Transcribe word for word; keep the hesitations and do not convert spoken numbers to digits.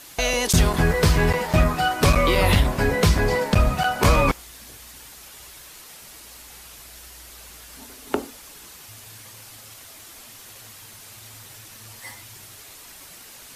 It's you. Yeah.